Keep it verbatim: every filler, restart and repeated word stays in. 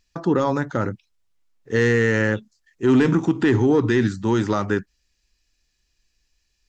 natural, né, cara? É, eu lembro que o terror deles dois lá